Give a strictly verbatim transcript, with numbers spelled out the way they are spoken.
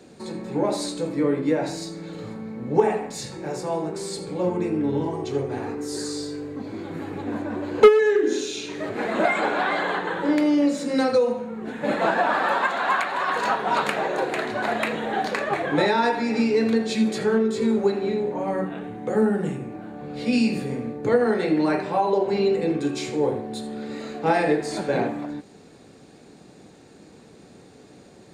The thrust of your yes, wet as all exploding laundromats. Boosh! Mm, snuggle. May I be the image you turn to when you are burning, heaving, burning like Halloween in Detroit. I expect